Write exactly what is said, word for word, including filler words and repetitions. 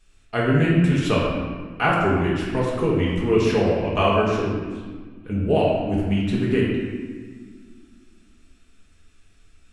I remained to supper, after which Proskaupi threw a shawl about her shoulders, and walked with me to the gate.